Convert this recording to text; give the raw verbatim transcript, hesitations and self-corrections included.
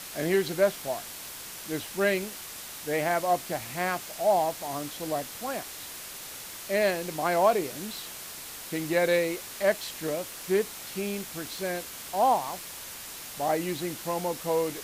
And here's the best part. This spring, they have up to half off on select plants. And my audience can get a extra fifteen percent off by using promo code